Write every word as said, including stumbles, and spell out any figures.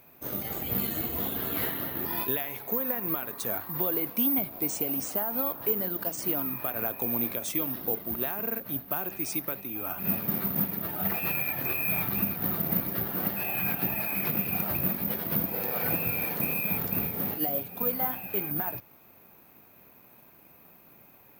La Escuela en Marcha. Boletín especializado en educación. Para la comunicación popular y participativa. La Escuela en Marcha.